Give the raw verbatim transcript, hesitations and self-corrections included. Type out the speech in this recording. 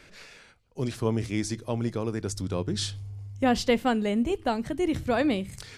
Und ich freue mich riesig, Amelie Gallaudet, dass du da bist. Ja, Stefan Lendi, danke dir, ich freue mich.